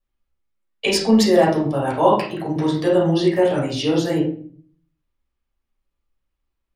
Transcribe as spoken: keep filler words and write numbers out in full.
És considerat un pedagog i compositor de música religiosa i